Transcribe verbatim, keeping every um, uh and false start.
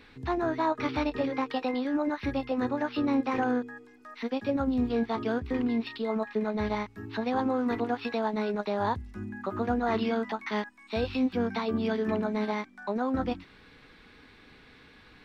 あの裏を課されてるだけで見るものすべて幻なんだろう。すべての人間が共通認識を持つのなら、それはもう幻ではないのでは？心のありようとか、精神状態によるものなら、各々別